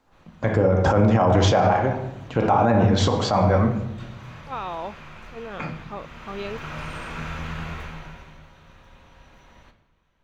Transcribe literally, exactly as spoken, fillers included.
那个藤条就下来了，就打在你的手上这样。哇哦，天哪，好好严。